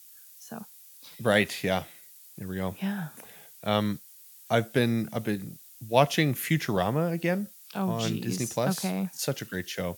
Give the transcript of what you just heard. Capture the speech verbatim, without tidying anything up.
So. Right. Yeah. There we go. Yeah. Um, I've been I've been watching Futurama again oh, on geez. Disney Plus. Okay. It's such a great show.